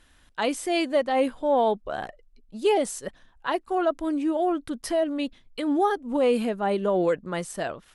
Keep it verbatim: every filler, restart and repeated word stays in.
I say that I hope, uh, yes, I call upon you all to tell me in what way have I lowered myself.